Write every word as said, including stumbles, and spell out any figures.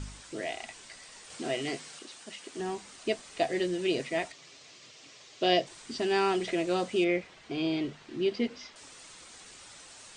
track. No, I didn't. Just pushed it. No. Yep, got rid of the video track. But, so now I'm just going to go up here and mute it.